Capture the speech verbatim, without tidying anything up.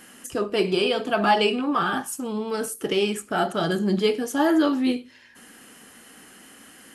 que eu peguei, eu trabalhei no máximo umas três, quatro horas no dia, que eu só resolvi